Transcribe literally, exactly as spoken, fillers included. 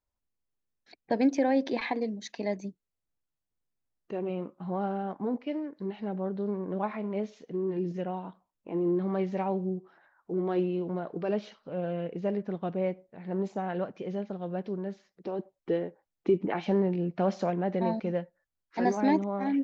طب انتي رأيك ايه حل المشكلة دي؟ تمام. هو ممكن ان احنا برضو نوعي الناس ان الزراعة، يعني ان هم يزرعوا وما ي... وما... وبلاش آه، ازالة الغابات. احنا بنسمع دلوقتي ازالة الغابات والناس بتقعد تبني عشان التوسع المدني اه، وكده. انا فنوعي ان سمعت هو فعلا